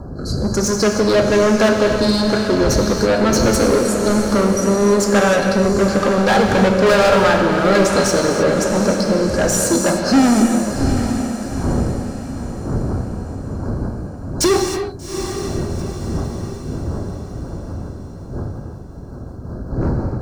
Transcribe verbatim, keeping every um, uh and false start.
Entonces yo quería preguntarte a ti, porque yo sé que tú armas P C Bs, entonces para ver qué me puedes recomendar y cómo puedo armar, ¿no? Esta serie de startups en casita.